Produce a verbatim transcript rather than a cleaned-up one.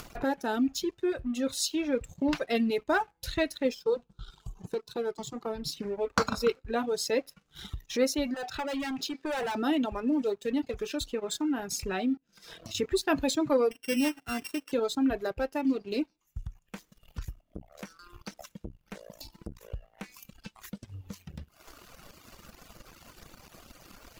La pâte a un petit peu durci, je trouve. Elle n'est pas très très chaude. Faites très attention quand même si vous reproduisez la recette. Je vais essayer de la travailler un petit peu à la main et normalement on doit obtenir quelque chose qui ressemble à un slime. J'ai plus l'impression qu'on va obtenir un truc qui ressemble à de la pâte à modeler.